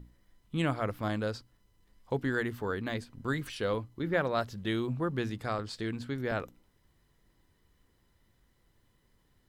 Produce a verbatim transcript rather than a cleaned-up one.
You know how to find us. Hope you're ready for a nice, brief show. We've got a lot to do. We're busy college students. We've got